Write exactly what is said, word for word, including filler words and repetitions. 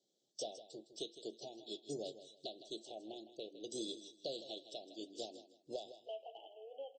จะถูกผิดถูกทางอีกด้วยดังที่ทางนางเปรมฤดีได้ให้การยืนยันว่าในขณะนี้เนี่ย